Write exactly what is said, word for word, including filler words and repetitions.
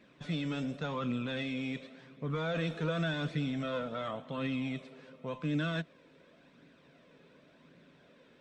فيمن توليت وبارك لنا فيما أعطيت وقنا